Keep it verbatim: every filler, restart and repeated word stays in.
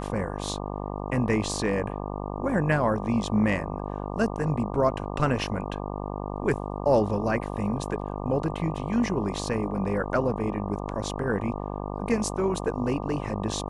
fairs. And they said, Where now are these men? Let them be brought to punishment, with all the like things that multitudes usually say when they are elevated with prosperity, against those that lately had despaired.